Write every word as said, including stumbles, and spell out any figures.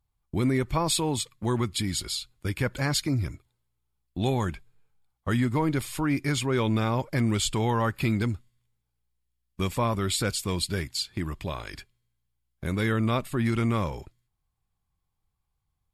When the apostles were with Jesus, they kept asking him, "Lord, are you going to free Israel now and restore our kingdom?" "The Father sets those dates," he replied, "and they are not for you to know."